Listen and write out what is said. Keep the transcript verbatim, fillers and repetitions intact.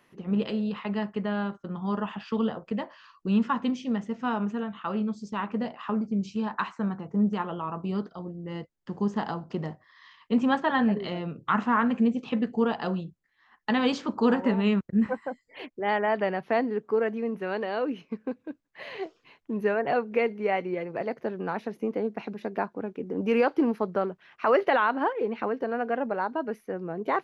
بتعملي اي حاجه كده في النهار رايحه الشغل او كده، وينفع تمشي مسافه مثلا حوالي نص ساعه كده، حاولي تمشيها احسن ما تعتمدي على العربيات او التكوسه او كده. انت مثلا ايوه. آم، عارفه عنك ان انت تحبي الكوره قوي. انا ماليش في الكوره اه. تماما. لا لا، ده انا فان للكوره دي من زمان قوي. من زمان قوي بجد، يعني يعني بقالي اكتر من عشر سنين تقريبا بحب اشجع كوره جدا، دي رياضتي المفضله. حاولت العبها، يعني حاولت ان انا اجرب العبها، بس ما انت